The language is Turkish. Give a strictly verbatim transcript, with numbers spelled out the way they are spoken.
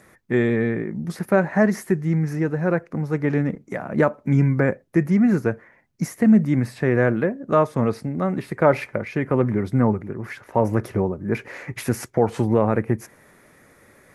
Ee, bu sefer her istediğimizi ya da her aklımıza geleni ya yapmayayım be dediğimizde istemediğimiz şeylerle daha sonrasından işte karşı karşıya kalabiliyoruz. Ne olabilir? Bu işte fazla kilo olabilir. İşte sporsuzluğa, hareket